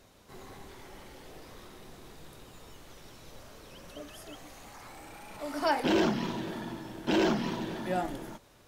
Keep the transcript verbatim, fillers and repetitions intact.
Oh God. Yeah.